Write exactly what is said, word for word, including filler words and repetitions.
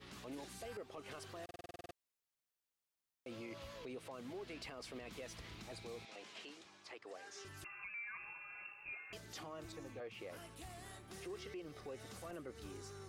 on your favourite podcast player, where you'll find more details from our guest as well as key takeaways. Time to negotiate. George had been employed for quite a number of years